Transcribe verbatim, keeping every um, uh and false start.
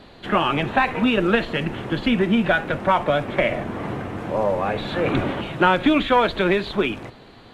Strong. In fact, we enlisted to see that he got the proper care. Oh, I see. Now, if you'll show us to his suite.